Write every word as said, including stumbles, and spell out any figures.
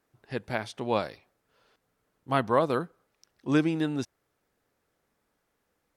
had passed away. My brother, living in the